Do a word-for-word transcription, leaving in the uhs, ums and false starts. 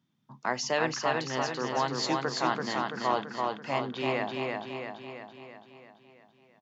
Our seven continents were one supercontinent called called Pangaea.